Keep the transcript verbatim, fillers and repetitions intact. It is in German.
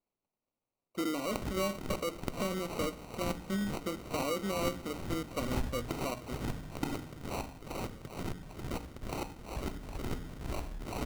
Die lautlosen externe Festplatten sind zahlreiche Festplatten.